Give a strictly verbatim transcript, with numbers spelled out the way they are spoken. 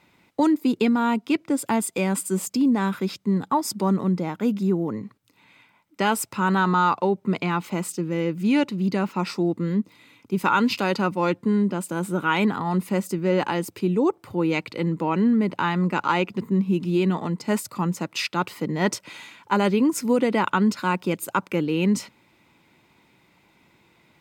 Und wie immer gibt es als erstes die Nachrichten aus Bonn und der Region. Das Panama Open Air Festival wird wieder verschoben. Die Veranstalter wollten, dass das Rheinauen-Festival als Pilotprojekt in Bonn mit einem geeigneten Hygiene- und Testkonzept stattfindet. Allerdings wurde der Antrag jetzt abgelehnt.